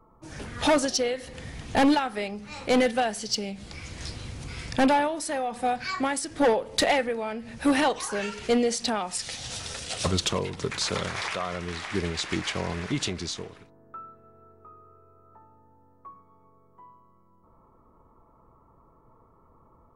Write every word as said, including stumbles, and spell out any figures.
positive and loving in adversity. And I also offer my support to everyone who helps them in this task. I was told that uh, Diana was giving a speech on eating disorders.